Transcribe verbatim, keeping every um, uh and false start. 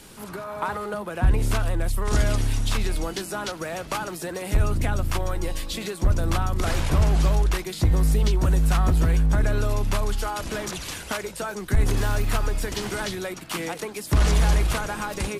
I don't know, but I need something that's for real. She just want designer, red bottoms in the hills, California. She just want the limelight, gold, gold digger. She gon' see me when the time's right. Heard that little bro was try to play me. Heard he talking crazy, now he coming to congratulate the kid. I think it's funny how they try to hide the hate.